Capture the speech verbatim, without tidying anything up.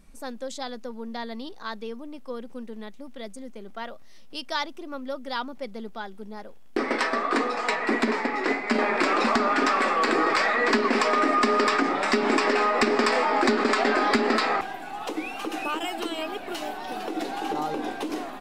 సంతోషాలతో ఉండాలని ఆ దేవుణ్ణి కోరుకుంటున్నట్లు ప్రజలు తెలిపారు. ఈ కార్యక్రమంలో గ్రామ పెద్దలు పాల్గొన్నారు.